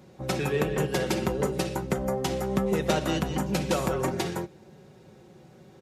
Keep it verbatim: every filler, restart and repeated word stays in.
to live that love if I didn't, darling.